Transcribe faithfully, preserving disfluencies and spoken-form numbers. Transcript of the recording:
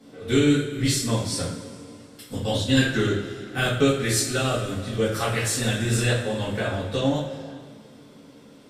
de Huysmans. On pense bien qu'un peuple esclave qui doit traverser un désert pendant quarante ans,